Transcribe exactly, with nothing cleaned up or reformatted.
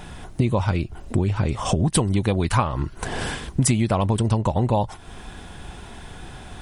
呢個係會係好重要嘅會談。咁至於特朗普總統講過